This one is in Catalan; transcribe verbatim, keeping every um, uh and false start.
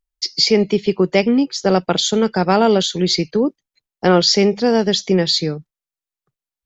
cientificotècnics de la persona que avala la sol·licitud en el centre de destinació.